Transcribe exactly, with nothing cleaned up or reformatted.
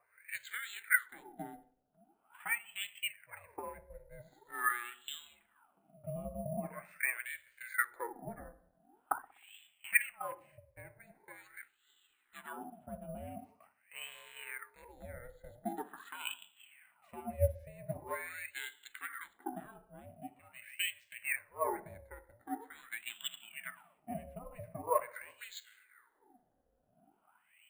It's very interesting that from nineteen twenty-four, when this uh, new water started, the so-called water, pretty much everything, you know, for the last uh, eighty years has been a facade. So you see the way that the countries come out, right? They do these things, they get war, they attack the country, they get rid of the leader. And it's always for what? It's always